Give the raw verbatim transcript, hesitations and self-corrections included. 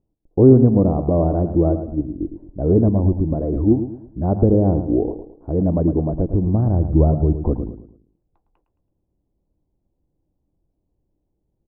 Ũyũ nĩ mũramba wa rangi wa ngirini na wĩna mahuti maraihu, na mbere yaguo harĩ na marigũ matatũ ma rangi wa ngoikoni.